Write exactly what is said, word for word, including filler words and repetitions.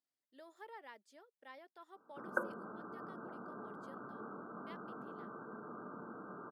ଲୋହରା ରାଜ୍ୟ ପ୍ରାୟତଃ ପଡ଼ୋଶୀ ଉପତ୍ୟକାଗୁଡ଼ିକ ପର୍ଯ୍ୟନ୍ତ ବ୍ୟାପିଥିଲା ।